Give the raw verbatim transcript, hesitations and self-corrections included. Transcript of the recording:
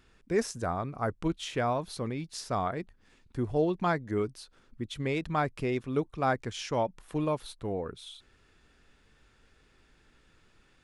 This done, I put shelves on each side to hold my goods, which made my cave look like a shop full of stores.